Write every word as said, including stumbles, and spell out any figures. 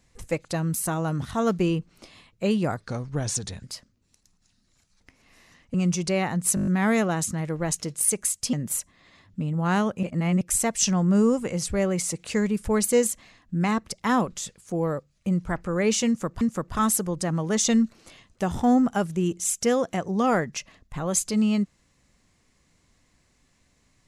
The victim, Salam Halabi, a Yarka resident. In Judea and Samaria last night arrested sixteen. Meanwhile, in an exceptional move, Israeli security forces mapped out for in preparation for, for possible demolition the home of the still at large Palestinian